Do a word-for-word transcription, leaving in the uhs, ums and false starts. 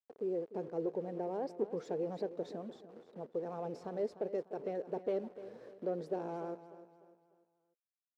i tancar el document d'abast i proseguir les actuacions. No podem avançar més perquè depèn doncs, de